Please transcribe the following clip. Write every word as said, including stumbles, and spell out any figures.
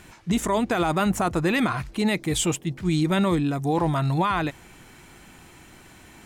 di fronte all'avanzata delle macchine che sostituivano il lavoro manuale.